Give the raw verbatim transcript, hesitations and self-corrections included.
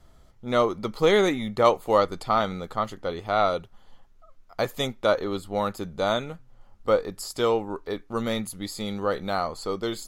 you know, the player that you dealt for at the time and the contract that he had, I think that it was warranted then, but it's still, it remains to be seen right now. So there's